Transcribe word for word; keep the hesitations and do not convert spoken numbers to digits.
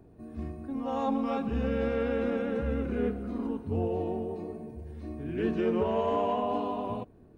К нам на берег крутой ледяной